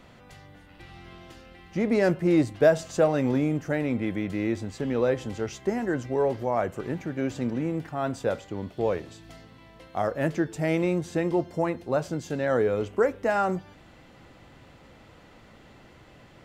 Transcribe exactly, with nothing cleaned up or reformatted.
G B M P's best-selling lean training D V Ds and simulations are standards worldwide for introducing lean concepts to employees. Our entertaining single-point lesson scenarios break down